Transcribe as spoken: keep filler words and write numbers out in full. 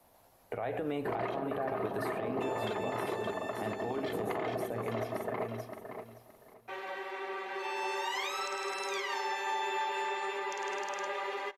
Try to make eye contact with the stranger's face and hold it for five seconds, seconds, seconds.